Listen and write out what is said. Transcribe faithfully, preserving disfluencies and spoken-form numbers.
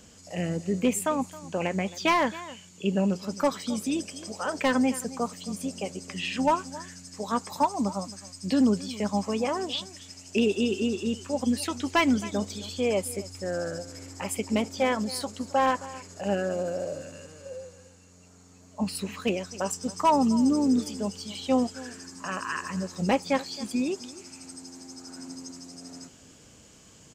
euh, de descente dans la matière et dans notre corps physique, pour incarner ce corps physique avec joie, pour apprendre de nos différents voyages et, et, et pour ne surtout pas nous identifier à cette, euh, à cette matière, ne surtout pas euh, en souffrir. Parce que quand nous nous identifions à, à notre matière physique,